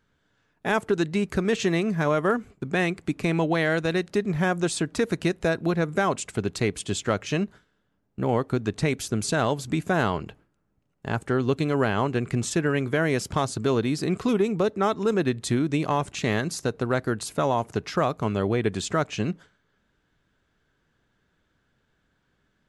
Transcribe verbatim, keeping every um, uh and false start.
After the decommissioning, however, the bank became aware that it didn't have the certificate that would have vouched for the tape's destruction, nor could the tapes themselves be found. After looking around and considering various possibilities, including but not limited to the off chance that the records fell off the truck on their way to destruction,